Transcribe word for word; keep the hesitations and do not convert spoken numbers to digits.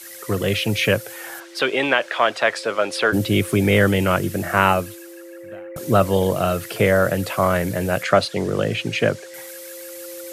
relationship. So in that context of uncertainty, if we may or may not even have that level of care and time and that trusting relationship,